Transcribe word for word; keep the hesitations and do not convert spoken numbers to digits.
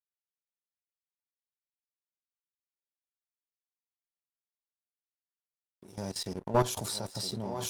Et ouais, c'est, moi, je trouve ça fascinant. Moi,